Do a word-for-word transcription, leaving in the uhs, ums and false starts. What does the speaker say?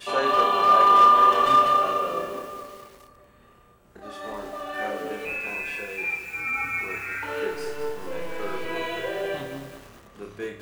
Say that the back of the head, uh, I just want to have a different kind of shape where it fits in that curve a little bit. Mm-hmm. The big